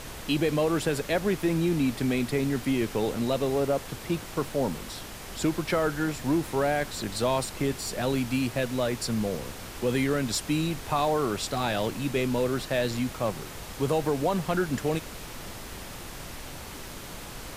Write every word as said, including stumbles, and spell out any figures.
eBay Motors has everything you need to maintain your vehicle and level it up to peak performance. Superchargers, roof racks, exhaust kits, L E D headlights, and more. Whether you're into speed, power, or style, eBay Motors has you covered. With over one hundred twenty